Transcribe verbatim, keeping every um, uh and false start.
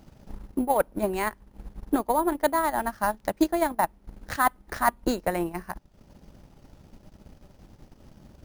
บทอย่างเงี้ยหนูก็ว่ามันก็ได้แล้วนะคะแต่พี่ก็ยังแบบคัดคัดอีกอะไรอย่างเงี้ยค่ะ